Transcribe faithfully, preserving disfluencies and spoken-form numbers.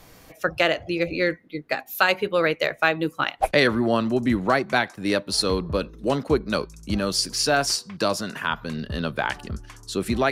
Forget it. You're, you're, you've got five people right there, five new clients. Hey, everyone. We'll be right back to the episode, but one quick note, you know, success doesn't happen in a vacuum. So if you'd like